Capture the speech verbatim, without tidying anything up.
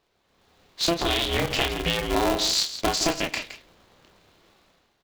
Simply, you can be more specific.